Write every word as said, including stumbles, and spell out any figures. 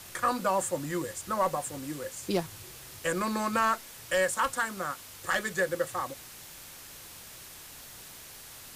come down from U S. Now about from U S. Yeah. And no no na eh that time na private jet never farm.